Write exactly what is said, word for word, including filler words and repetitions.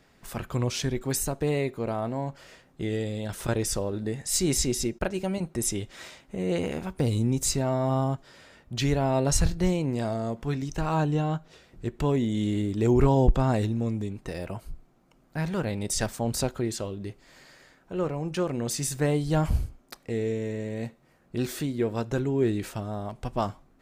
far conoscere questa pecora, no? E a fare soldi. Sì, sì, sì, praticamente sì. E vabbè, inizia, gira la Sardegna, poi l'Italia e poi l'Europa e il mondo intero. E allora inizia a fare un sacco di soldi. Allora un giorno si sveglia e il figlio va da lui e gli fa: papà,